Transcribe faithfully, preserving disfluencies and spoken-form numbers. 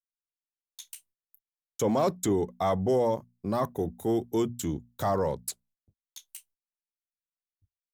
tomato abụọ n'akụkụ otu karọt.